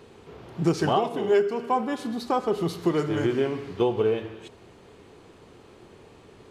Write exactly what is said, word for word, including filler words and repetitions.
Да се готвим, ето това беше достатъчно според мен. Ще видим, добре.